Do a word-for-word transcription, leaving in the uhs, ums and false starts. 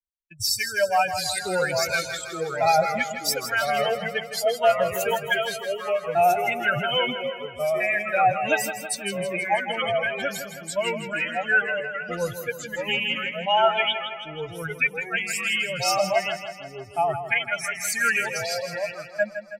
and serializing stories. Uh, you can sit around the old Victrola or Philco uh, in your home and uh, listen to the ongoing adventures of the Lone Ranger or Fitz McGee or Molly or Dick Tracy or some other uh, famous serials. And